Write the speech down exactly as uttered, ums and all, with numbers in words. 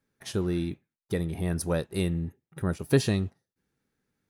actually getting your hands wet in commercial fishing,